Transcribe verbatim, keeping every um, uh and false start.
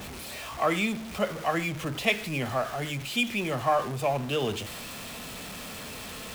Are you, are you protecting your heart? Are you keeping your heart with all diligence?